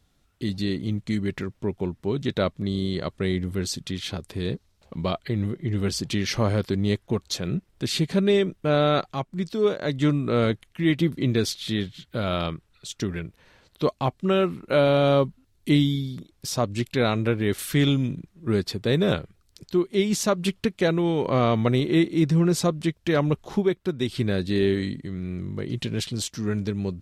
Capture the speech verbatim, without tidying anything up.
এই যে ইনকিউবেটর প্রকল্প, যেটা আপনি আপনার ইউনিভার্সিটির সাথে বা ইউনিভার্সিটির সহায়তা নিয়ে করছেন, তো সেখানে আপনি তো একজন ক্রিয়েটিভ ইন্ডাস্ট্রির স্টুডেন্ট, তো আপনার এই সাবজেক্টের আন্ডারে ফিল্ম রয়েছে, তাই না? তো এই সাবজেক্টটা কেন, মানে এই ধরনের সাবজেক্টে আমরা খুব একটা দেখি না যে ইন্টারন্যাশনাল স্টুডেন্টদের মধ্যে